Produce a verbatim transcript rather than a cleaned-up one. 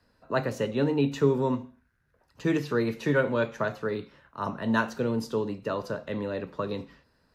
Like I said, you only need two of them, two to three. If two don't work, try three. Um, and that's going to install the Delta emulator plugin.